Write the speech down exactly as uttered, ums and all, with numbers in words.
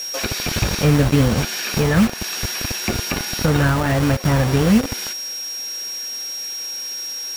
in the beans, you know? So now I add my can of beans.